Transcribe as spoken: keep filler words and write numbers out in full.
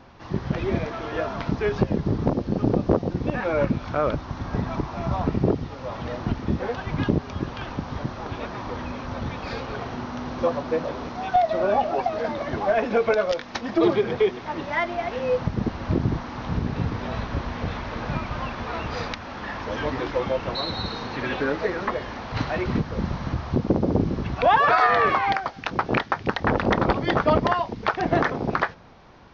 Ah ouais. Il n'a pas l'air... Il tombe. Allez, allez, allez. C'est les pénalités, hein. Allez, Christophe. Ouais.